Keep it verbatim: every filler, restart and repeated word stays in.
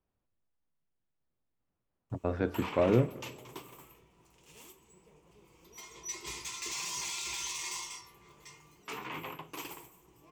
Was ist jetzt die Frage?